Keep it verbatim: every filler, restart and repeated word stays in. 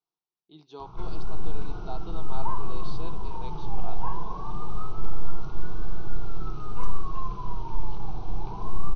Il gioco è stato realizzato da Mark Lesser e Rex Bradford.